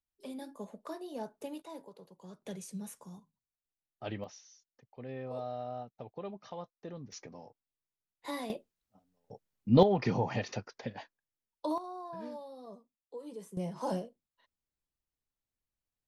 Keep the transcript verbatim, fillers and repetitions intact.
え、なんか他にやってみたいこととかあったりしますか？あります。で、これお、は、多分これも変わってるんですけど、はい。あの、農業をやりたくて、おー、お、いいですね。はい。